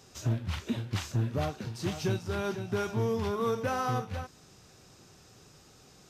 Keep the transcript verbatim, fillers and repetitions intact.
وقتی که زنده بودم